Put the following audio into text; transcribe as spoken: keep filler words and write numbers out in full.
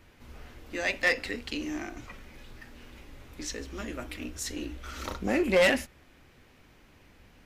You like that cookie, huh? He says, move, I can't see. Move, Des.